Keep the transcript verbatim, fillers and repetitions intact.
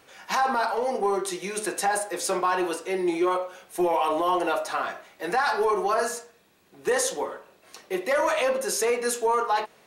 have my own word to use to test if somebody was in New York for a long enough time. And that word was this word. If they were able to say this word like